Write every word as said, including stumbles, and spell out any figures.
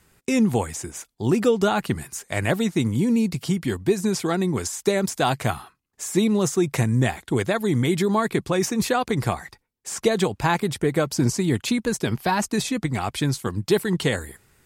Invoices, legal documents, and everything you need to keep your business running with Stamps dot com. Seamlessly connect with every major marketplace and shopping cart. Schedule package pickups and see your cheapest and fastest shipping options from different carriers.